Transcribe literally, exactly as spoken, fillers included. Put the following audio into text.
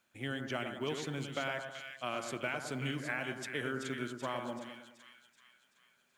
Hearing Johnny Wilson is back, uh, so that's a new added terror to this problem.